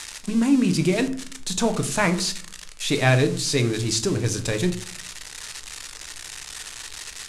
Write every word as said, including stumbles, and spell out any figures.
We may meet again, to talk of thanks," she added, seeing that he still hesitated.